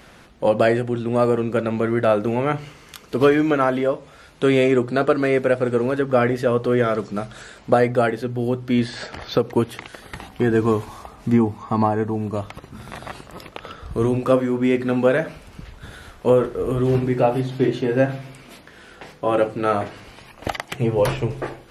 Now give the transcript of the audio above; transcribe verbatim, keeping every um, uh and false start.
और भाई से पूछ लूँगा, अगर उनका नंबर भी डाल दूंगा मैं, तो कोई भी मना लिया हो तो यहीं रुकना। पर मैं ये प्रेफर करूँगा जब गाड़ी से आओ तो यहाँ रुकना। बाइक गाड़ी से बहुत पीस सब कुछ। ये देखो व्यू हमारे रूम का, रूम का व्यू भी एक नंबर है और रूम भी काफ़ी स्पेशियस है। और अपना ये वॉशरूम